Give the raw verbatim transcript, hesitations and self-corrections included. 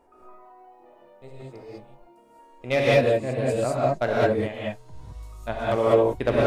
Ini ada ada ada ada apa ada ya. Nah kalau kita